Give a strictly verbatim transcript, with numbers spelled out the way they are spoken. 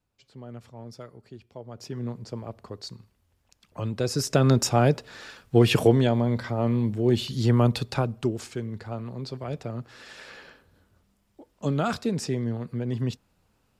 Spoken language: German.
zu meiner Frau und sage, okay, ich brauche mal zehn Minuten zum Abkotzen. Und das ist dann eine Zeit, wo ich rumjammern kann, wo ich jemanden total doof finden kann und so weiter. Und nach den zehn Minuten, wenn ich mich